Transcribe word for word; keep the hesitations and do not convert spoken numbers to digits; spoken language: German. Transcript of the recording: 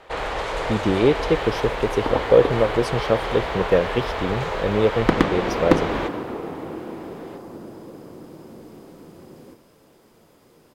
Die Diätetik beschäftigt sich auch heute noch wissenschaftlich mit der „richtigen“ Ernährung und Lebensweise.